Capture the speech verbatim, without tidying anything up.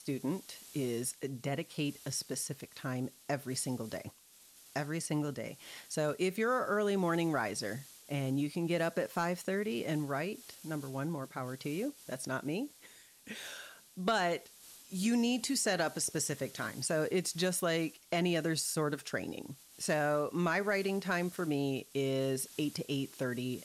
student is dedicate a specific time every single day. Every single day. So if you're an early morning riser and you can get up at five thirty and write, number one, more power to you. That's not me. But you need to set up a specific time. So it's just like any other sort of training. So my writing time for me is eight to eight thirty